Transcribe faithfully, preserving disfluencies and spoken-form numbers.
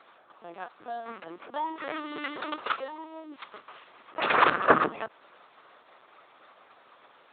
I got friends and friends. I got